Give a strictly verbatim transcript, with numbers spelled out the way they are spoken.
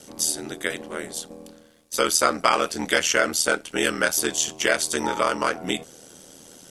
in the gateways. So Sanballat and Geshem sent me a message suggesting that I might meet